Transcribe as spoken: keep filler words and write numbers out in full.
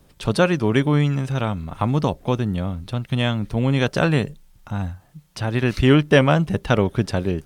저 자리 노리고 있는 사람 아무도 없거든요. 전 그냥 동훈이가 잘릴 아, 자리를 비울 때만 대타로 그 자리를